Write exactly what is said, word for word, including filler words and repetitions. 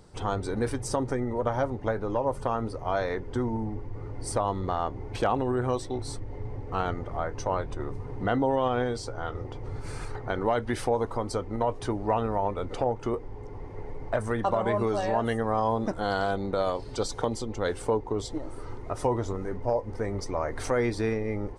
times, and if it's something what I haven't played a lot of times, I do some uh, piano rehearsals, and I try to memorize, and and right before the concert not to run around and talk to everybody who is players. running around and uh, just concentrate, focus, yes. uh, focus on the important things like phrasing,